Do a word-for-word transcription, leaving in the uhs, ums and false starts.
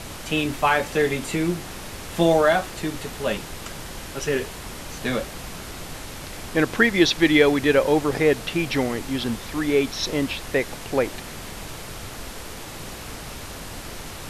Team five thirty-two, four F, tube to plate. Let's hit it. Let's do it. In a previous video, we did an overhead T-joint using three eighths inch thick plate.